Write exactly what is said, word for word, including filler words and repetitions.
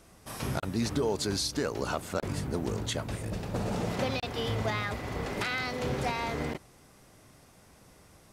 And his daughters still have faith in the world champion. Gonna do well. And, um...